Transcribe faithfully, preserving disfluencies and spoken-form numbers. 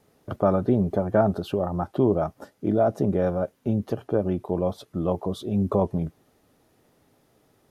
Paladin cargante su armatura, ille attingeva inter periculos locos incognite.